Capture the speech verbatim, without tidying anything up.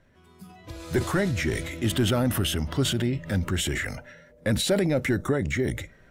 The Kreg jig is designed for simplicity and precision, and setting up your Kreg jig